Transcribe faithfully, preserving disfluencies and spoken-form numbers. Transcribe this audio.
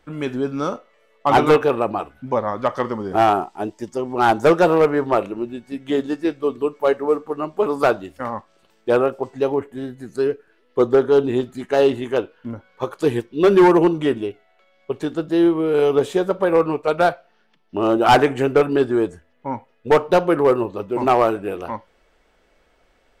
मेदवेदनं आंदळकरला मारलं. बरं, जाकर्तेमध्ये. हा, आणि तिथं आंदळकरला बी मारलं. म्हणजे ती गेले ते दोन दोन पॉईंटवर पुन्हा परत आली. त्याला कुठल्या गोष्टी तिथे पदक हे ती काय ही कर फक्त हेतनं निवड होऊन गेले. पण तिथं ते रशियाचा पैलवान होता ना, अलेक्झांडर मेदवेद, मोठा पैलवान होता तो नावाजलेला.